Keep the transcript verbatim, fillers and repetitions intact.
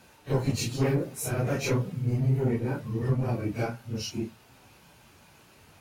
Toki txikian zaratatxo minimoena lurruna baita, noski.